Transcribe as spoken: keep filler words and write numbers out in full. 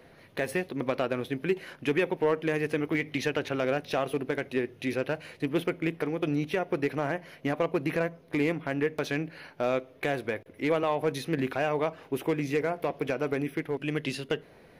कैसे, तो मैं बता दूँ सिंपली जो भी आपको प्रोडक्ट लिया है, जैसे मेरे को ये टी शर्ट अच्छा लग रहा है, चार सौ रुपये का टी शर्ट है, सिंपली उस पर क्लिक करूँगा तो नीचे आपको देखना है, यहाँ पर आपको दिख रहा है क्लेम हंड्रेड परसेंट कैशबैक, ये वाला ऑफर जिसमें लिखाया होगा उसको लीजिएगा तो आपको ज़्यादा बेनिफिट हो। मैं टी शर्ट पर